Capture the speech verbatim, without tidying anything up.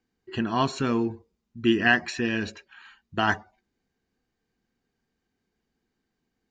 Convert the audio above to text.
can also be accessed by